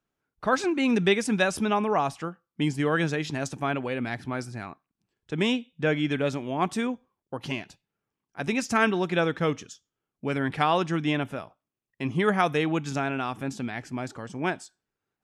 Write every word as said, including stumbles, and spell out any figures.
Carson being the biggest investment on the roster means the organization has to find a way to maximize the talent. To me, Doug either doesn't want to or can't. I think it's time to look at other coaches, whether in college or the N F L, and hear how they would design an offense to maximize Carson Wentz.